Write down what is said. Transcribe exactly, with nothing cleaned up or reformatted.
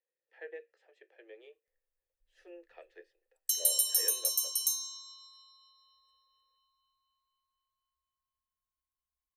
팔백삼십팔 명이 순 감소했습니다. 어. 자연 감소합니다.